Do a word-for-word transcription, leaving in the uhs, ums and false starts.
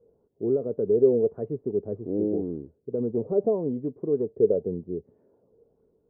올라갔다 내려온 거 다시 쓰고 다시 쓰고 음. 그다음에 지금 화성 이주 프로젝트라든지